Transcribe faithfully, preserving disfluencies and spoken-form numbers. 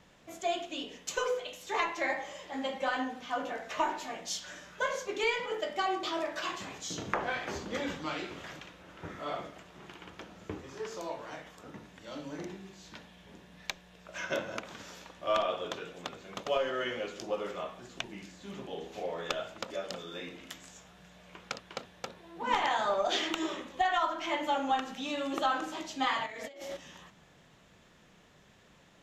Stake the tooth extractor and the gunpowder cartridge. Let us begin with the gunpowder cartridge. Uh, excuse me. Uh, is this all right for young ladies? uh, the gentleman is inquiring as to whether or not this will be suitable for uh, young ladies. Well, that all depends on one's views on such matters.